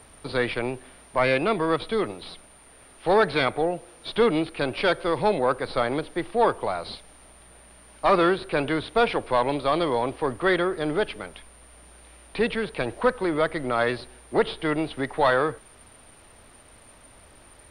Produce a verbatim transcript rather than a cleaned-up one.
by a number of students. For example, students can check their homework assignments before class. Others can do special problems on their own for greater enrichment. Teachers can quickly recognize which students require